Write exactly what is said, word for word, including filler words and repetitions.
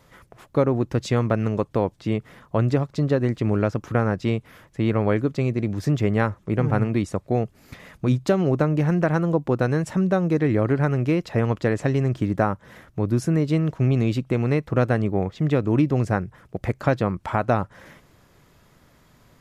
국가로부터 지원받는 것도 없지 언제 확진자 될지 몰라서 불안하지. 그래서 이런 월급쟁이들이 무슨 죄냐 뭐 이런 음. 반응도 있었고 뭐 이 점 오 단계 한 달 하는 것보다는 삼 단계를 열흘 하는 게 자영업자를 살리는 길이다. 뭐 느슨해진 국민의식 때문에 돌아다니고 심지어 놀이동산, 뭐 백화점, 바다